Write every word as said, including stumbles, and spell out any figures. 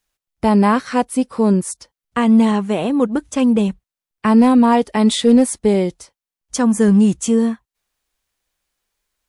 Danach hat sie Kunst. Anna vẽ một bức tranh đẹp. Anna malt ein schönes Bild. Trong giờ nghỉ trưa.